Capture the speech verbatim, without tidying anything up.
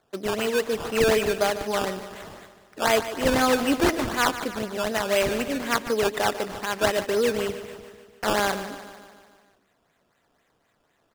or being able to hear your loved ones. Like, you know, you didn't have to be born that way. You didn't have to wake up and have that ability. Um,